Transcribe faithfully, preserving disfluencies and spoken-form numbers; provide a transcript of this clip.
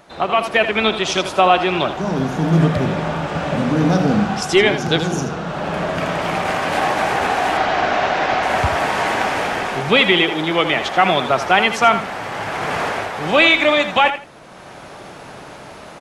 На двадцать пятой минуте счет стал один ноль. Стивен Дефу. Выбили у него мяч. Кому он достанется? Выигрывает борьбу.